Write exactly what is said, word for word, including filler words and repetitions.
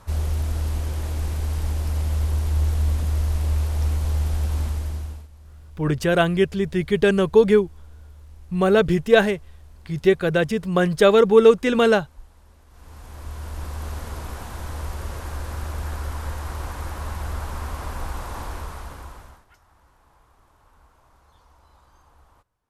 पुढच्या रांगेतली तिकीटं नको घेऊ. मला भीती आहे की ते कदाचित मंचावर बोलवतील मला.